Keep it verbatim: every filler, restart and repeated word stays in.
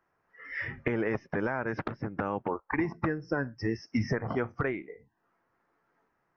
El estelar es presentado por Cristian Sánchez y Sergio Freire.